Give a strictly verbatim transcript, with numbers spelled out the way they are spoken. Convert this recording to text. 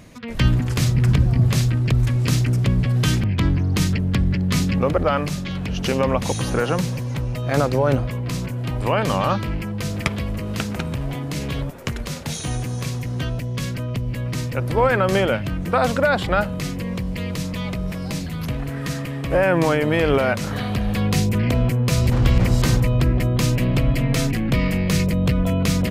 Dober dan, s čim vam lahko postrežem? Ena dvojna. Dvojno, a? Ja, dvojna, Mile. Daš greš, ne? E, moj Mile.